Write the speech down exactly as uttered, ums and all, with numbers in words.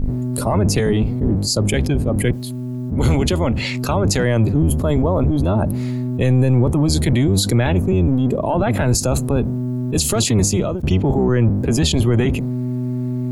commentary, or subjective, object, whichever one, commentary on who's playing well and who's not. And then what the Wizards could do schematically and you know, all that kind of stuff. But it's frustrating to see other people who are in positions where they can